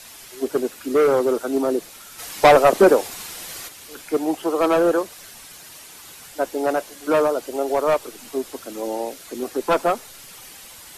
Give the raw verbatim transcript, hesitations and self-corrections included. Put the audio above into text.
el esquileo de los animales valga cero, pues que muchos ganaderos la tengan acumulada, la tengan guardada, porque es un producto que no, que no se pasa,